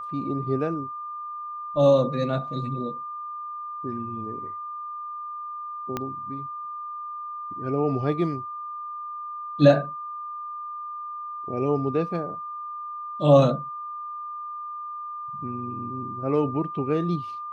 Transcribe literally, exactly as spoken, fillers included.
في الهلال. اه بيلعب في الهلال. الأوروبي. هل هو مهاجم؟ لا. هل هو مدافع؟ اه. مم، هل هو برتغالي؟